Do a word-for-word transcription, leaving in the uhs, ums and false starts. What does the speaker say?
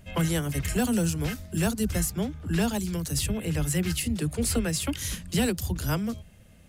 en lien avec leur logement, leur déplacement, leur alimentation et leurs habitudes de consommation via le programme